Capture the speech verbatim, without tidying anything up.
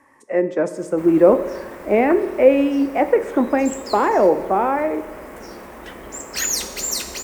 and Justice Alito, and a ethics complaint filed by